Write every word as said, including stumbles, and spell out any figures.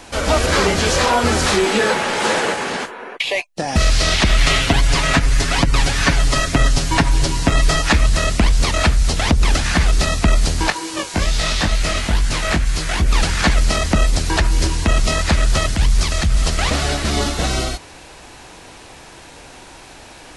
It just comes to you. Shake that.